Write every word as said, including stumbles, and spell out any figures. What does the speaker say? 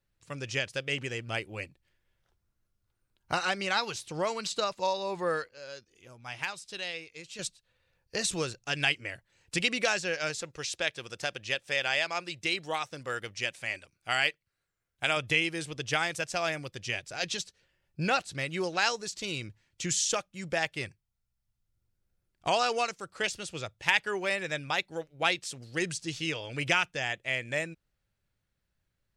from the Jets that maybe they might win. I, I mean, I was throwing stuff all over uh, you know, my house today. It's just, this was a nightmare. To give you guys a, a, some perspective of the type of Jet fan I am, I'm the Dave Rothenberg of Jet fandom, all right? I know Dave is with the Giants. That's how I am with the Jets. I just, nuts, man. You allow this team to suck you back in. All I wanted for Christmas was a Packer win and then Mike White's ribs to heal, and we got that, and then